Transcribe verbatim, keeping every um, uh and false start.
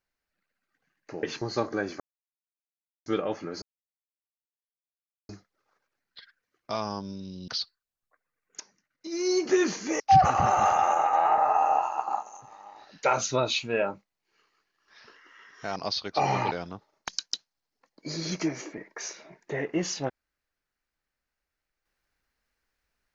Boah, ich muss auch gleich. Wird auflösen. Ähm. Idefix! Das war schwer. Ja, ein Asterix oh. populär, ne? Idefix. Der ist